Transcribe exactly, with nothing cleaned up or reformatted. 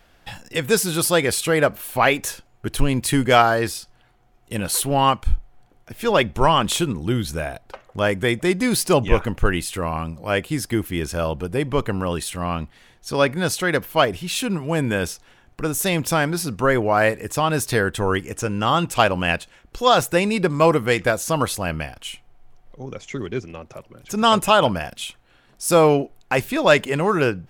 if this is just like a straight up fight between two guys in a swamp, I feel like Braun shouldn't lose that. Like, they, they do still book yeah. him pretty strong. Like, he's goofy as hell, but they book him really strong. So, like, in a straight-up fight, he shouldn't win this. But at the same time, this is Bray Wyatt. It's on his territory. It's a non-title match. Plus, they need to motivate that SummerSlam match. Oh, that's true. It is a non-title match. It's a non-title match. So, I feel like in order to